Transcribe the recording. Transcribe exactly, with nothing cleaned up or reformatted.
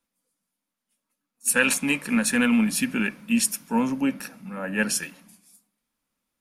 Selznick nació en el municipio de East Brunswick, Nueva Jersey.